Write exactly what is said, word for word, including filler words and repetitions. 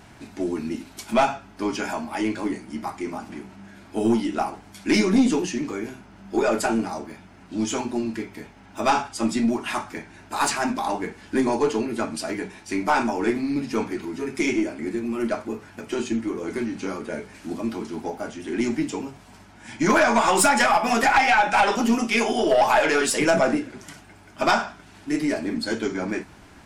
半年係嘛？到最後馬英九贏二百幾萬票，好熱鬧。你要呢種選舉啊，好有爭拗嘅，互相攻擊嘅，係嘛？甚至抹黑嘅，打餐飽嘅。另外嗰種你就唔使嘅，成班茂利咁啲橡皮圖章啲機器人嚟嘅啫，咁樣入入張選票落去，跟住最後就係胡錦濤做國家主席。你要邊種啊？如果有個後生仔話俾我聽，哎呀，大陸嗰種都幾好和諧啊，你去死啦快啲，係嘛？呢啲人你唔使對佢有咩